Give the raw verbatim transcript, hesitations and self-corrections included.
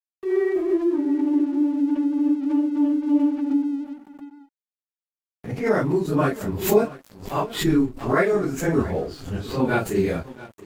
And here I move the mic from the foot up to right over the finger hole. And I've still got the uh,